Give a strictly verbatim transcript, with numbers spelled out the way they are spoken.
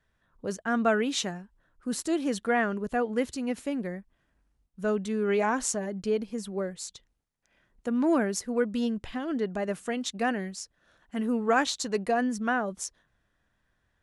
was Ambarisha, who stood his ground without lifting a finger, though Duryasa did his worst. The Moors, who were being pounded by the French gunners, and who rushed to the guns' mouths,